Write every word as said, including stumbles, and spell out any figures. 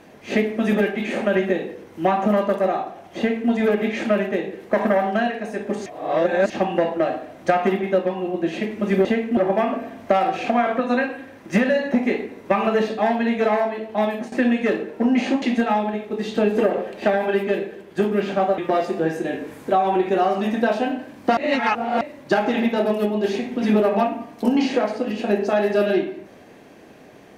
শেখ মুজিবের ডিকশনারিতে মাথা নত করা, শেখ মুজিবের ডিকশনারিতে কখনো অন্যায়ের কাছে সম্ভব নয়। জাতির পিতা বঙ্গবন্ধু শেখ মুজিবুর শেখ রহমান তার সময় আপনারা জানেন জেলের থেকে বাংলাদেশ আওয়ামী লীগের আওয়ামী আওয়ামী মুসলিম লীগের উনিশশো উনষাট জন আওয়ামী লীগ প্রতিষ্ঠা হয়েছিল। সে আওয়ামী লীগের যুগ্ম সাধারণ নির্বাচিত হয়েছিলেন। আওয়ামী লীগের রাজনীতিতে আসেন জাতির পিতা বঙ্গবন্ধু শেখ মুজিবুর রহমান উনিশশো আটচল্লিশ সালের চারই জানুয়ারি